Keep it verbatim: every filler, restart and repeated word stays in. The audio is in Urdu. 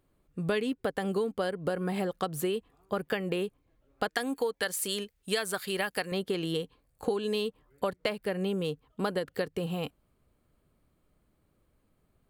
بڑی پتنگوں پر برمحل قبضے اور کنڈے پتنگ کو ترسیل یا ذخیرہ کرنے کے لیے کھولنے اور تہہ کرنے میں مدد کرتے ہیں۔